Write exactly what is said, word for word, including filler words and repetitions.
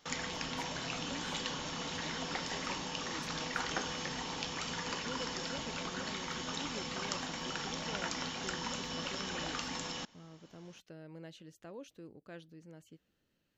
Потому что мы начали с того, что у каждого из нас есть